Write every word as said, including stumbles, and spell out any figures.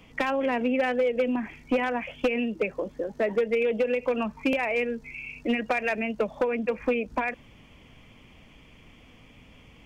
marcado la vida de demasiada gente, José. O sea, yo digo, yo le conocí a él en el Parlamento joven, yo fui parte